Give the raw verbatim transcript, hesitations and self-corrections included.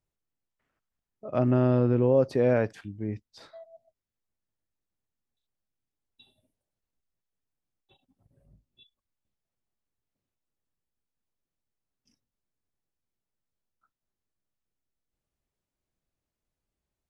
انا دلوقتي قاعد في البيت.